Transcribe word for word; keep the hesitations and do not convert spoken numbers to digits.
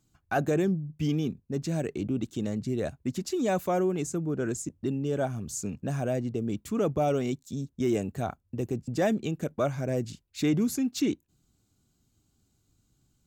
A garin Benin na jihar Edo da ke Najeriya, rikicin ya faro ne saboda rasit ɗin Naira hamsin na haraji da mai tura baron ya ƙi ya yanka daga jami'in karɓar haraji. Shaidu sun ce